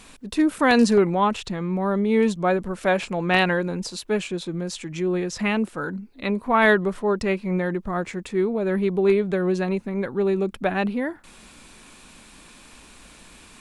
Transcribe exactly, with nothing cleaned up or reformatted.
The two friends who had watched him, more amused by the professional manner than suspicious of Mister Julius Handford, inquired before taking their departure too whether he believed there was anything that really looked bad here.